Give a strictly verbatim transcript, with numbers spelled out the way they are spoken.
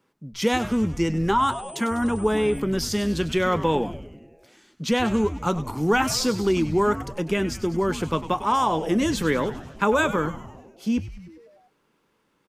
Jehu did not turn away from the sins of Jeroboam. Jehu aggressively worked against the worship of Baal in Israel. However, he